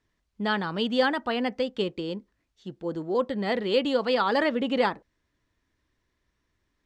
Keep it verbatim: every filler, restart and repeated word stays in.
நான் அமைதியான பயணத்தைக் கேட்டேன், இப்போது ஓட்டுநர் ரேடியோவை அலற விடுகிறார்.